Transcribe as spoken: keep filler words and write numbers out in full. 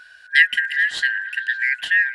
No conclusion can emerge.